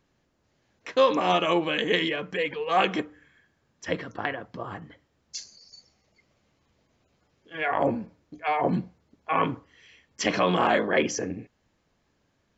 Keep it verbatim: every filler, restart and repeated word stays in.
Come on over here, you big lug. Take a bite of bun. Um, um, um, tickle my raisin.